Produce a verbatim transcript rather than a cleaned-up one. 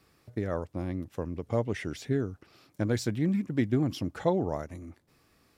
happy hour thing from the publishers here, and they said, you need to be doing some co-writing.